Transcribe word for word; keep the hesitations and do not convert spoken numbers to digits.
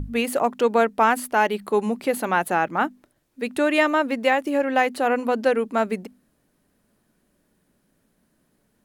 बीस अक्टोबर पाँच तारिकको मुख्य समाचारमा भिक्टोरियामा विद्यार्थीहरूलाई चरणबद्ध रूपमा विद्या